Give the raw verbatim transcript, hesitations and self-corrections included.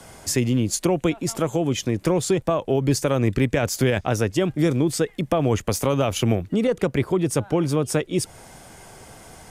соединить стропы и страховочные тросы по обе стороны препятствия, а затем вернуться и помочь пострадавшему. Нередко приходится пользоваться и